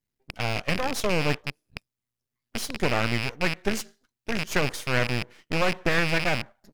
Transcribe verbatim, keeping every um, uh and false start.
Uh, and also, like, there's some good army, like, there's, there's jokes for every, you like bears, I got